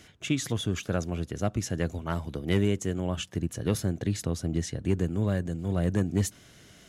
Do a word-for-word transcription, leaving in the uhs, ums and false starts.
Číslo si už teraz môžete zapísať, ak ho náhodou neviete, nula štyridsaťosem, tristoosemdesiatjeden, nula jeden nula jeden. Dnes